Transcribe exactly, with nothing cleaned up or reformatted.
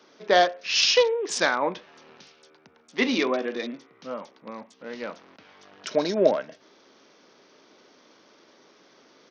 that shing sound. Video editing. Oh, well, there you go. twenty-one.